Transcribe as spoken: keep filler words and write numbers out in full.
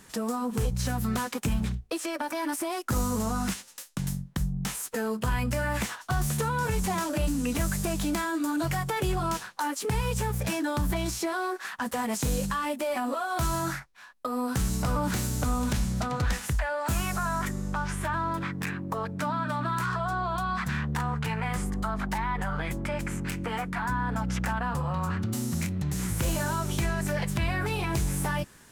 The Royal Witch of Marketing、 一場での成功をSpellbinder of Storytelling、 魅力的な物語を Archmage of Innovation、 新しいアイデアを Oh, oh, oh, oh Spellweaver of Sound、 音の魔法 Alchemist of Analytics、 データの力を Sea of User Experience、